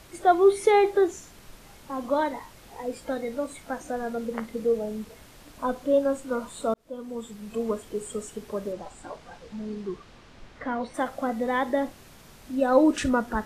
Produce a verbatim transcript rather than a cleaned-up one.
Estavam certas. Agora, a história não se passará no brinquedo ainda. Apenas nós só temos duas pessoas que poderão salvar o mundo. Calça Quadrada e a última patrulha.